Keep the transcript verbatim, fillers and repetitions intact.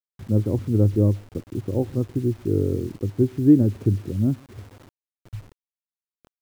Da habe ich auch schon gedacht, ja, das ist auch natürlich, äh, das willst du sehen als Künstler, ne?